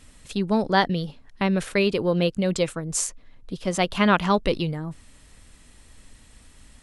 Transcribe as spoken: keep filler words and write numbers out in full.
If you won't let me, I am afraid it will make no difference, because I cannot help it, you know.